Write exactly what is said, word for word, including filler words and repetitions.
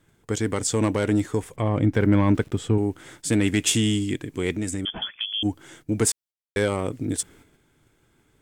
Peři Barcelona, Bayern Mnichov a Inter Milan, tak to jsou vlastně největší, nebo jedny z největších vůbec a něco